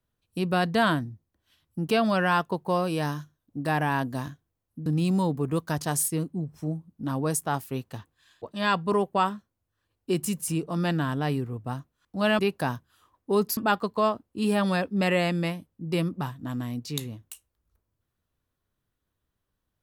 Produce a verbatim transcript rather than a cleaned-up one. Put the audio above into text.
Ibadan, nke nwere akụkọ ya gara aga, dị n'ime obodo kachasị ukwuu na West Africa, ya bụrụkwa etiti omenala Yoruba, nwere dịka otu mkpakụkọ ihe mere eme dị mkpa na Nigeria.